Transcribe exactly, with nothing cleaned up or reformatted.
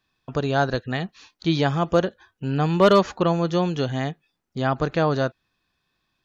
यहाँ पर याद रखना है कि यहाँ पर नंबर ऑफ क्रोमोजोम जो है यहाँ पर क्या हो जाता